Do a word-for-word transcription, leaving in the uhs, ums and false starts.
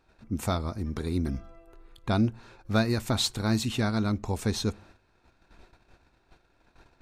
Pfarrer in Bremen. Dann war er fast dreißig Jahre lang Professor